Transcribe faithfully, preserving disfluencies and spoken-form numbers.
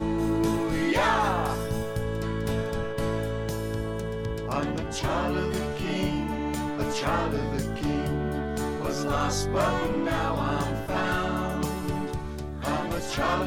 Yeah! I'm a child of the King, a child of the King. Was lost but now I'm found. I'm a child